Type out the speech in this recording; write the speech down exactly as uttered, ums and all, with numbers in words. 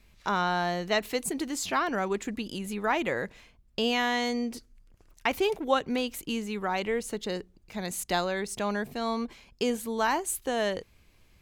uh, that fits into this genre, which would be Easy Rider. And I think what makes Easy Rider such a kind of stellar stoner film is less the